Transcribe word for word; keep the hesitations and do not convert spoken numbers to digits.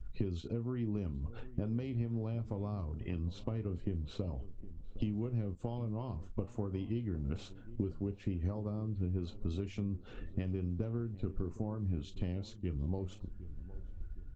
his every limb, and made him laugh aloud in spite of himself. He would have fallen off but for the eagerness with which he held on to his position and endeavored to perform his task in the most